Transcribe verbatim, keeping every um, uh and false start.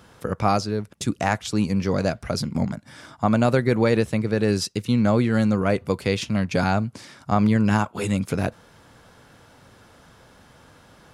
for a positive to actually enjoy that present moment. Um, another good way to think of it is if you know you're in the right vocation or job, um, you're not waiting for that